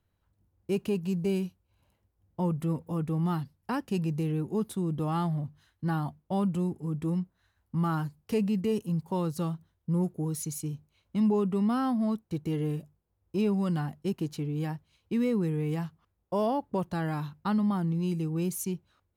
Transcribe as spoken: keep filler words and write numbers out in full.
Ekegide ọdụm a, a kegidere otu ụdọ ahụ na ọdụ ọdụm ma kegide nke ọzọ n'ukwu osisi. Mgbe ọdụm ahụ tetere ịhụ na ekechiri ya, iwe were ya, ọ kpọtara anụmanụ niile wee sị,